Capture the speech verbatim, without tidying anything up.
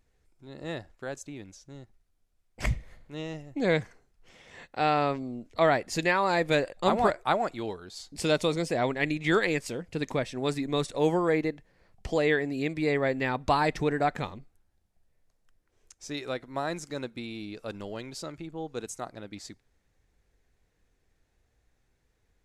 Eh, Brad Stevens. Eh. eh. Yeah. Um. All right. So now I've. Uh, umpre- I want. I want yours. So that's what I was gonna say. I, I need your answer to the question. Was the most overrated player in the N B A right now by Twitter dot com? See, like mine's gonna be annoying to some people, but it's not gonna be super.